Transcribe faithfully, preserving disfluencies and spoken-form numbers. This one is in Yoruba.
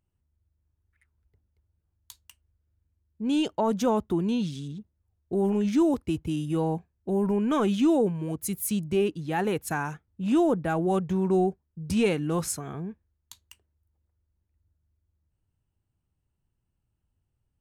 Ní ọjọ́ tòní yìí, oòrùn yóò tètè yọ, oòrùn náà yóò mú títí dé ìyálẹ̀ta, yóò dáwọ́ dúró díẹ̀ lọ́sàn-án.